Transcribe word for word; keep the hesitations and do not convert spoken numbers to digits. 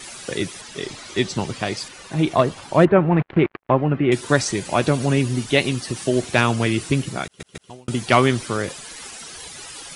but it, it it's not the case. Hey, I, I don't want to kick. I want to be aggressive. I don't want to even be getting to fourth down where you're thinking about kicking. I want to be going for it.